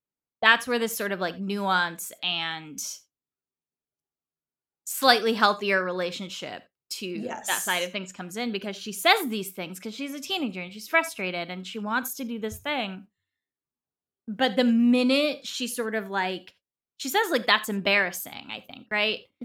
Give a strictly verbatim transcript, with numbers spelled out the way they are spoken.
that's where this sort of like nuance and slightly healthier relationship to yes. that side of things comes in, because she says these things because she's a teenager and she's frustrated and she wants to do this thing. But the minute she sort of like, she says like, that's embarrassing, I think, right?